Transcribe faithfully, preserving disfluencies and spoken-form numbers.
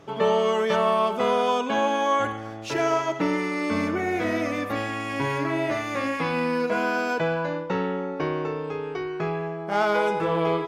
Glory of the Lord shall be revealed, and the